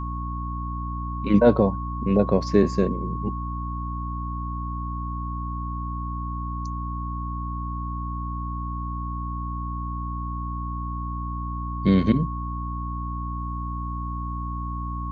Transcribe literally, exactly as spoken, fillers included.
D'accord, d'accord, c'est, c'est... Mhm.